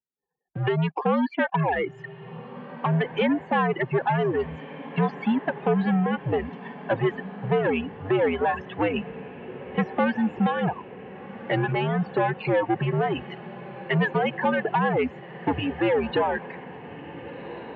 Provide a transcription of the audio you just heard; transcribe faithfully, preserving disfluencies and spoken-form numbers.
Then you close your eyes. On the inside of your eyelids, you'll see the frozen movement of his very, very last wave, his frozen smile, and the man's dark hair will be light, and his light-colored eyes will be very dark.